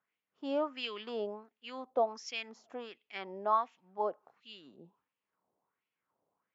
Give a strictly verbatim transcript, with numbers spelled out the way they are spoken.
Hillview Link อยู่ตรง Cenn Street and North Boat Quay